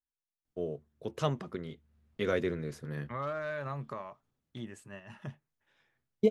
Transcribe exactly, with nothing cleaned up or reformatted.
をこう淡白に描いてるんですよね。えー、なんかいいですね。い